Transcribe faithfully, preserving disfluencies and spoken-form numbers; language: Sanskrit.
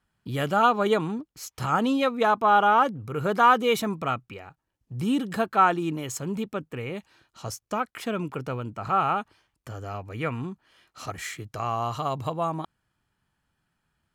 यदा वयं स्थानीयव्यापारात् बृहदादेशं प्राप्य दीर्घकालीने सन्धिपत्रे हस्ताक्षरं कृतवन्तः तदा वयं हर्षिताः अभवाम।